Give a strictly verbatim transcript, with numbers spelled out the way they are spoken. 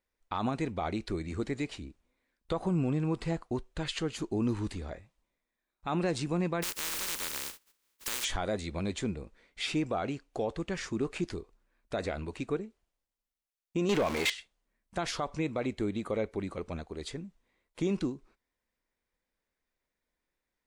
আমাদের বাড়ি তৈরি হতে দেখি তখন মনের মধ্যে এক অত্যাশ্চর্য অনুভূতি হয়। আমরা জীবনে বাড়ি সারা জীবনের জন্য সে বাড়ি কতটা সুরক্ষিত তা জানব কি করে? ইনি রমেশ তার স্বপ্নের বাড়ি তৈরি করার পরিকল্পনা করেছেন, কিন্তু